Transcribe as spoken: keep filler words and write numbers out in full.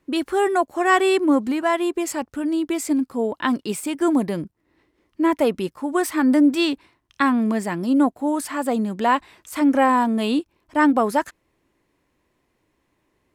बेफोर नखरारि मोब्लिबारि बेसादफोरनि बेसेनखौ आं एसे गोमोदों, नाथाय बेखौबो सानदों दि आं मोजाङै न'खौ साजायनोब्ला सांग्राङै रां बावजाखानांगोन।